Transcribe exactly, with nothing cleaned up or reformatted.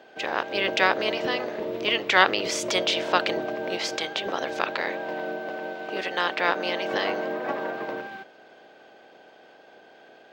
Drop? You didn't drop me anything? You didn't drop me, you stingy fucking... You stingy motherfucker. You did not drop me anything.